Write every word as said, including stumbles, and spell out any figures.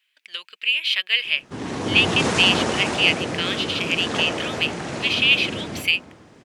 लोकप्रिय शगल है, लेकिन देश भर के अधिकांश शहरी केंद्रों में, विशेष रूप से